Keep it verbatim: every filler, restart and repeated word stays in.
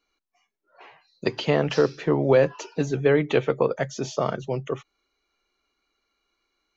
The canter pirouette is a very difficult exercise when performed.